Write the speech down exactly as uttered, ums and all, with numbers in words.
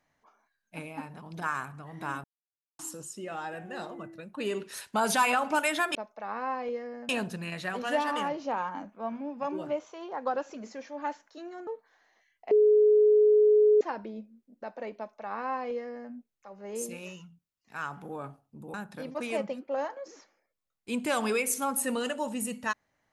É, não dá, não dá. Nossa senhora, não, mas tranquilo. Mas já é um planejamento, Pra praia. né? Já é um Já, planejamento. já. Vamos, vamos Boa. ver se. Agora sim, se o churrasquinho, sabe, dá pra ir pra praia, talvez. Sim. Ah, boa, boa, E você tranquilo. tem planos? Então, eu esse final de semana eu vou visitar